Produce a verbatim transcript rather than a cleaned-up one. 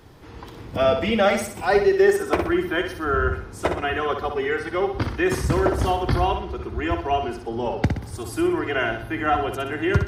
Uh, Be Nice, I did this as a free fix for someone I know a couple of years ago. This sort of solved the problem, but the real problem is below. So soon we're gonna figure out what's under here.